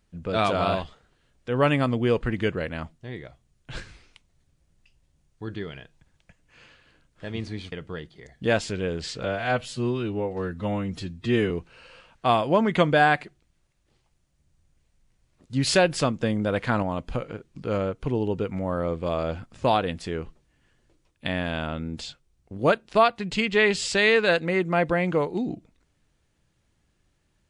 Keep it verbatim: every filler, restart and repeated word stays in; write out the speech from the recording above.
But oh, wow. uh, they're running on the wheel pretty good right now. There you go. We're doing it. That means we should get a break here. Yes, it is. Uh, absolutely what we're going to do. Uh, when we come back, you said something that I kind of want to put uh, put a little bit more of uh, thought into. And what thought did T J say that made my brain go, ooh?